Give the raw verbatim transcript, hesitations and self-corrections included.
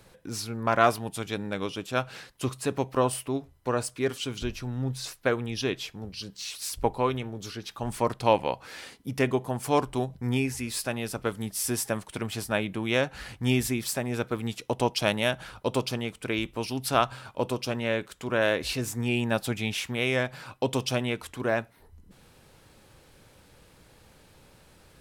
z marazmu codziennego życia, co chce po prostu po raz pierwszy w życiu móc w pełni żyć, móc żyć spokojnie, móc żyć komfortowo. I tego komfortu nie jest jej w stanie zapewnić system, w którym się znajduje, nie jest jej w stanie zapewnić otoczenie, otoczenie, które jej porzuca, otoczenie, które się z niej na co dzień śmieje, otoczenie, które